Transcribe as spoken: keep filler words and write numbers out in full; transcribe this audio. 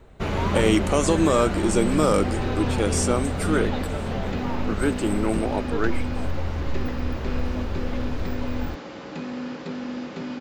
A puzzle mug is a mug which has some trick preventing normal operation.